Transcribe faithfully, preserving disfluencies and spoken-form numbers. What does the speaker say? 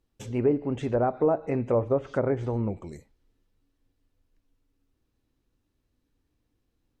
desnivell considerable entre els dos carrers del nucli.